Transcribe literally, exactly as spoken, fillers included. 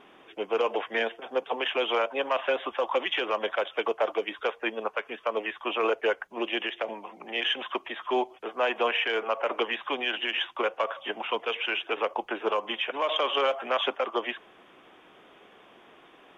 wyrobów mięsnych, no to myślę, że nie ma sensu całkowicie zamykać tego targowiska. Stoimy na takim stanowisku, że lepiej jak ludzie gdzieś tam w mniejszym skupisku znajdą się na targowisku niż gdzieś w sklepach, gdzie muszą też przecież te zakupy zrobić. Zwłaszcza, że nasze targowisko